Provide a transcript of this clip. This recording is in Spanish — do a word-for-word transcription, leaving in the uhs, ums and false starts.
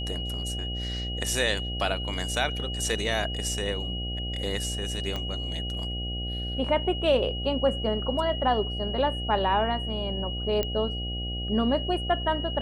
Entonces, ese, para comenzar, creo que sería ese un, ese sería un buen método. Fíjate que, que en cuestión como de traducción de las palabras en objetos, no me cuesta tanto